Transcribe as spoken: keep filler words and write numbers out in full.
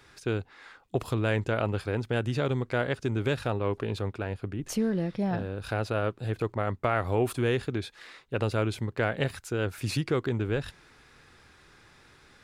uh, opgelijnd daar aan de grens. Maar ja, die zouden elkaar echt in de weg gaan lopen in zo'n klein gebied. Tuurlijk, ja. Uh, Gaza heeft ook maar een paar hoofdwegen. Dus ja, dan zouden ze elkaar echt uh, fysiek ook in de weg